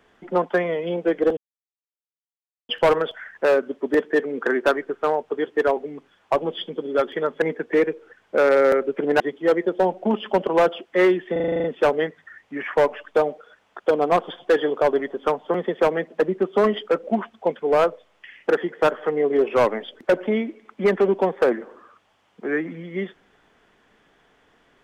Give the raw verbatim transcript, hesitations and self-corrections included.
que não têm ainda grandes formas uh, de poder ter um crédito à habitação ou poder ter algum, alguma sustentabilidade financeira, ter uh, determinados aqui. A habitação, custos controlados é essencialmente, e os focos que estão, que estão na nossa estratégia local de habitação são essencialmente habitações a custo controlado para fixar famílias jovens. Aqui e em todo o concelho. E isso